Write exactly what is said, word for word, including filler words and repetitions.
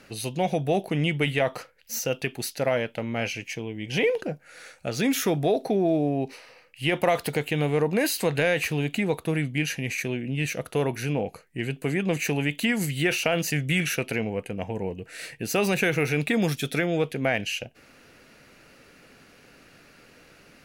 З одного боку, ніби як це, типу, стирає там межі чоловік-жінка, а з іншого боку, є практика кіновиробництва, де чоловіків-акторів більше, ніж, чоловік, ніж акторок-жінок. І, відповідно, в чоловіків є шансів більше отримувати нагороду. І це означає, що жінки можуть отримувати менше.